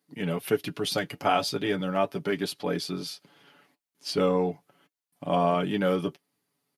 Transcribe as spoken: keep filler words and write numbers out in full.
you know, fifty percent capacity, and they're not the biggest places. So, uh, you know, the